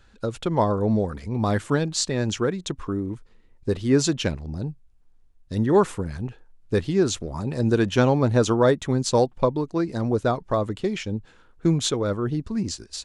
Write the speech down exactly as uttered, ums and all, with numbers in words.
of tomorrow morning, my friend stands ready to prove that he is a gentleman, and your friend that he is one, and that a gentleman has a right to insult publicly and without provocation whomsoever he pleases.